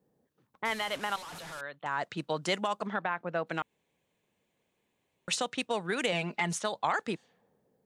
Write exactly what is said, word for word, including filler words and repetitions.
and that it meant a lot to her that people did welcome her back with open arms. We're still people rooting and still are people